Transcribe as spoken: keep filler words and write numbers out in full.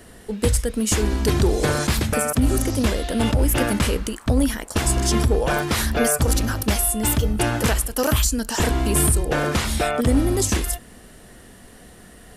Well, bitch, let me show you the door. Cause it's me who's getting laid and I'm always getting paid. The only high class Russian whore. I'm a scorching hot mess in a skin. The rest of the ration, not a herpes sore. Linen in the streets.